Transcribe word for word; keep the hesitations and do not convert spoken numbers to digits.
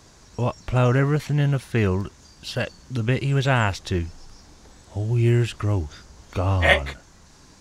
what ploughed everything in the field except the bit he was asked to. Whole year's growth gone. Heck,